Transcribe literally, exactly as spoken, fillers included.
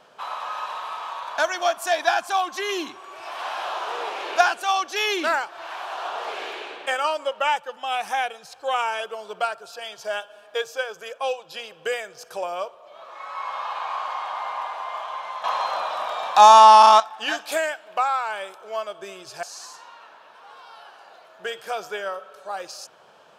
Everyone say, that's O G. That's O G. Now, and on the back of my hat, inscribed on the back of Shane's hat, it says the O G Benz Club. Uh, you can't buy one of these hats because they're priced.